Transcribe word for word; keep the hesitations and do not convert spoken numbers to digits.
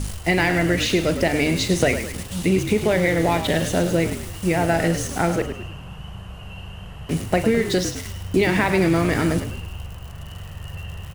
And I remember she looked at me and she was like, these people are here to watch us. I was like, yeah, that is, I was like, like we were just, you know, having a moment on the